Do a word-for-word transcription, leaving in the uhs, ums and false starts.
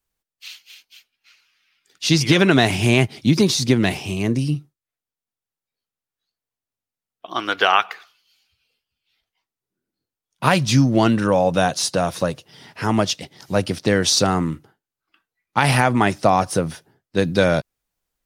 She's giving him a hand. You think she's giving him a handy? On the dock? I do wonder all that stuff. Like how much, like if there's some, I have my thoughts of the, the,